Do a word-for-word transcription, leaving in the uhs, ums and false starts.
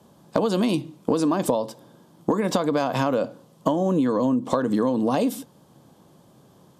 That wasn't me. It wasn't my fault. We're going to talk about how to own your own part of your own life.